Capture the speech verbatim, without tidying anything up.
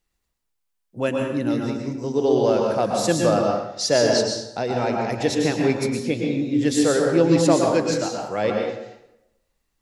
when, you know, the, the little uh, cub Simba says, uh, you know, I, I just can't wait to be king. You, you just sort of, you only saw the good stuff, right?